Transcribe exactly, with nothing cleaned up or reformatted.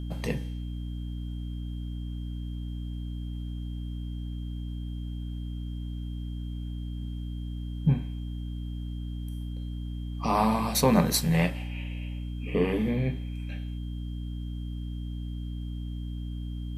って。うん。ああ、そうなんですね。へえ。